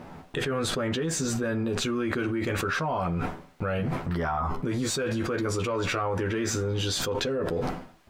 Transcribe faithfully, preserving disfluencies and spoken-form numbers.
if everyone's playing Jaces, then it's a really good weekend for Tron, right? Yeah. Like you said, you played against the Drowsy Tron with your Jaces and it just felt terrible.